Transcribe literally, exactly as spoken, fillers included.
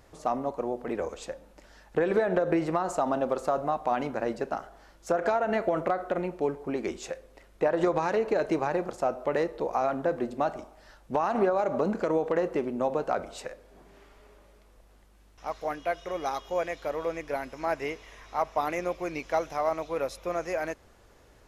સામનો કરવો પડી રહ્યો છે। રેલવે અંડરબ્રિજમાં સામાન્ય વરસાદમાં પાણી ભરાઈ જતા સરકાર અને કોન્ટ્રાક્ટરની પોલ ખુલી ગઈ છે। ત્યારે જો ભારે કે અતિ ભારે વરસાદ પડે તો આ અંડરબ્રિજમાંથી વાહન વ્યવહાર બંધ કરવો પડે તેવી નોબત આવી છે। આ કોન્ટ્રાક્ટરો લાખો અને કરોડોની ગ્રાન્ટમાંથી આ પાણીનો કોઈ નિકાલ થવાનો કોઈ રસ્તો નથી અને